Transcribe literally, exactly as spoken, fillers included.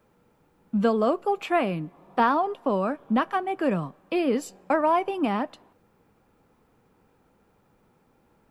The local train bound for Nakameguro is arriving at